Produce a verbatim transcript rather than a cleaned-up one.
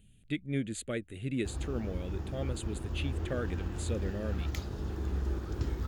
Dick knew despite the hideous turmoil that Thomas was the chief target of the Southern Army.